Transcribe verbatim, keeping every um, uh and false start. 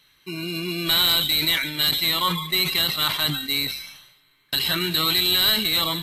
ما بنعمة ربك فحدث. الحمد لله رب